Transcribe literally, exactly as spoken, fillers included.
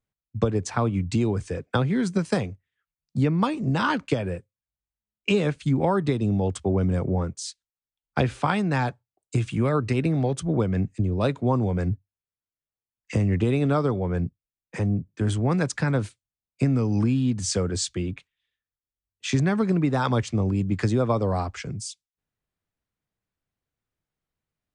but it's how you deal with it. Now, here's the thing. You might not get it if you are dating multiple women at once. I find that if you are dating multiple women and you like one woman and you're dating another woman and there's one that's kind of in the lead, so to speak, she's never going to be that much in the lead because you have other options.